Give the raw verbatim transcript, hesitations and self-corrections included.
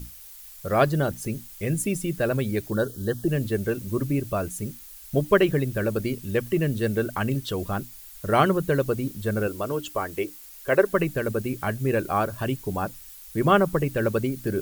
Rajnath Singh, NCC தலைமை இயக்குநர் lieutenant general Gurbir பால் சிங், முப்படைகளின் தளபதி லெப்டினன்ட் ஜெனரல் அனில் சௌஹான், ராணுவ தளபதி ஜெனரல் மனோஜ் பாண்டே, கடற்படை தளபதி அட்மிரல் ஆர் ஹரிகுமார், விமானப்படை தளபதி திரு